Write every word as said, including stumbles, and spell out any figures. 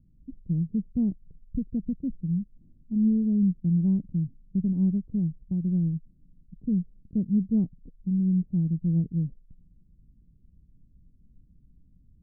Doctor, she stopped, picked up her cushions, and rearranged them about her, with an idle caress by the way. A kiss gently dropped on the inside of her white wrist.